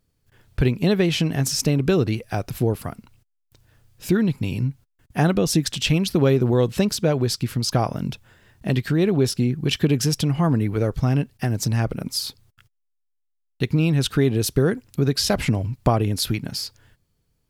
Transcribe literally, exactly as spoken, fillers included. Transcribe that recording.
putting innovation and sustainability at the forefront. Through Nc'nean, Annabelle seeks to change the way the world thinks about whiskey from Scotland, and to create a whiskey which could exist in harmony with our planet and its inhabitants. Nc'nean has created a spirit with exceptional body and sweetness,